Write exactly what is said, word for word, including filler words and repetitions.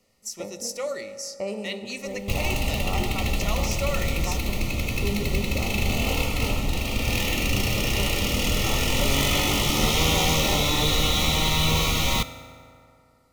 with its stories. And even the cavemen knew how to tell stories.